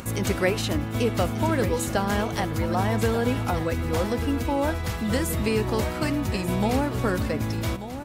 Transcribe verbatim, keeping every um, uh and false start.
Integration. If affordable style and reliability are what you're looking for, this vehicle couldn't be more perfect.